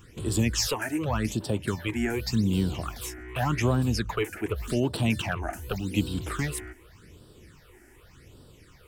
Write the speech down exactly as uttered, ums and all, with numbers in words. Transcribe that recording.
is an exciting way to take your video to new heights. Our drone is equipped with a four K camera that will give you crisp,